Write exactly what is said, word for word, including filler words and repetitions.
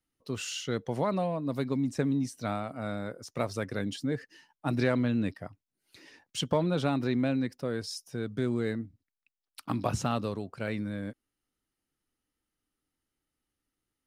Otóż powołano nowego wiceministra spraw zagranicznych, Andrzeja Melnyka. Przypomnę, że Andrzej Melnyk to jest były ambasador Ukrainy